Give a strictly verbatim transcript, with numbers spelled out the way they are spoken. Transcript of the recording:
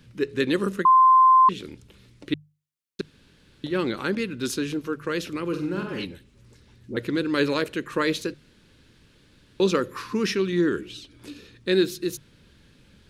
They, they never forget a decision. People are young. I made a decision for Christ when I was nine. I committed my life to Christ. At, those are crucial years. And it's, it's